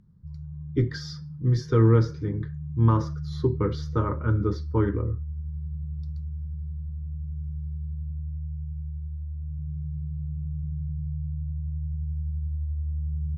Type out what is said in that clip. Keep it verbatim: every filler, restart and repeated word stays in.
X, Mister Wrestling, Masked Superstar and the Spoiler.